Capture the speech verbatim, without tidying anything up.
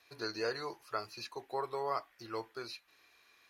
Del diario Francisco Córdoba y López.